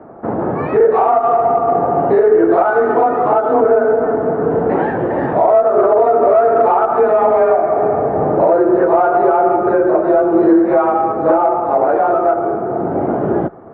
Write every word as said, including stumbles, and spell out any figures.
कि आप एक हिदायत पर खातू है और रबर बरस आपके नाम आया और इसके बाद ही आप अपने तबियत मुझे कि आप हवाया लगा